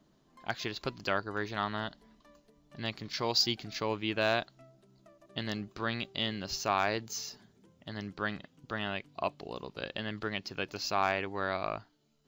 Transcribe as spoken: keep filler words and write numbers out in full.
Actually, just put the darker version on that. And then Control C, Control V that. And then bring in the sides. And then bring bring it like up a little bit. And then bring it to like the side where uh